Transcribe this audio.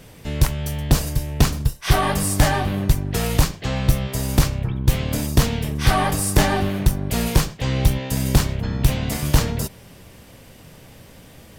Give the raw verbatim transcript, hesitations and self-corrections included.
Hot stuff. Hot stuff.